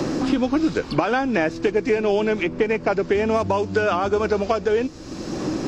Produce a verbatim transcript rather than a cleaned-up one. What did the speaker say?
මොකටද බලන්න ඇස් දෙක තියෙන ඕනම එක්කෙනෙක් අද පේනවා බෞද්ධ ආගමට මොකද්ද වෙන්නේ?